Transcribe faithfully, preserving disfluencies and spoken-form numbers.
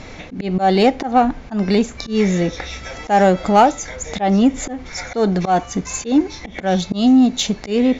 Биболетова, английский язык, второй класс, страница сто двадцать семь, упражнение четыре